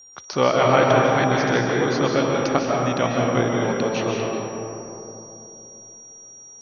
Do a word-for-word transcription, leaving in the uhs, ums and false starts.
Zur Erhaltung eines der größeren Metallniederungen in Norddeutschland.